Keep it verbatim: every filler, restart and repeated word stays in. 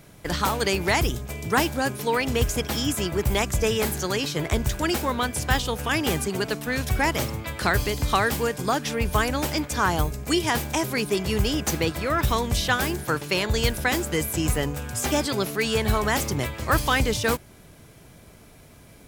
Holiday ready. Right Rug Flooring makes it easy with next day installation and twenty-four month special financing with approved credit. Carpet, hardwood, luxury vinyl, and tile. We have everything you need to make your home shine for family and friends this season. Schedule a free in-home estimate or find a show.